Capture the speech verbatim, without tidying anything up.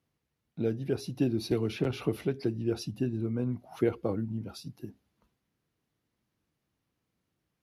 La diversité de ses recherches reflète la diversité des domaines couverts par l'université.